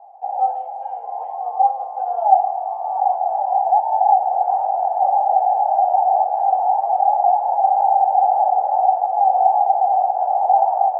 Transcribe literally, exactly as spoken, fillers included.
thirty-two, please report to center ice.